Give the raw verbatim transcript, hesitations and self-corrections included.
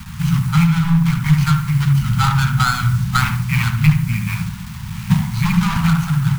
Veränderung der wirtschaftlichen Zusammenarbeit ihrer Mitglieder. Sie